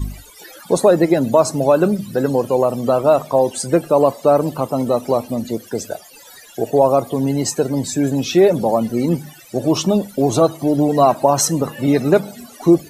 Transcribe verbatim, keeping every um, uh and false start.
Осылай деген бас мұғалім білім орталарындағы қауіпсіздік талаптарын қатаңдатылатынын жеткізді. Оқу ағарту министрінің сөзінше, бұған дейін оқушының озат болуына басымдық беріліп, көп